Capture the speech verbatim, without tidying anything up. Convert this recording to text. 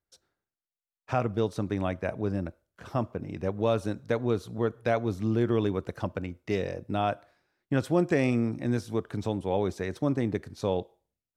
how to build something like that within a company that wasn't, that was where, that was literally what the company did. Not, you know, it's one thing, and this is what consultants will always say, it's one thing to consult